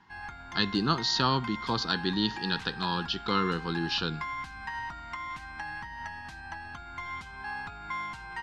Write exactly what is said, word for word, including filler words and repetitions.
I did not sell because I believe in a technological revolution.